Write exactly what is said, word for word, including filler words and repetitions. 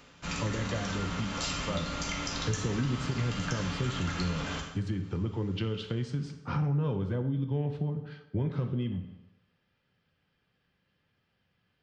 Oh, that guy Joe Pete. Right. And so we would sit and have these conversations going. Is it the look on the judge's faces? I don't know. Is that what we were going for? One company